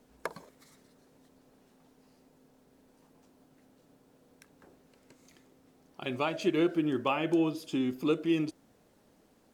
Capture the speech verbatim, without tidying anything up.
I invite you to open your Bibles to Philippians